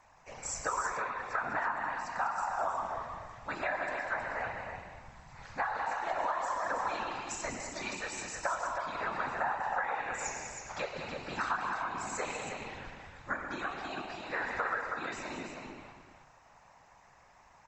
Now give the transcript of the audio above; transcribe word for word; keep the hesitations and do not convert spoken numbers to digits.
It's story from Mathers Gospel. We hear it differently. Now it's been less than a week since Jesus stunned Peter with that phrase, "Get you behind me, Satan," rebuking Peter for refusing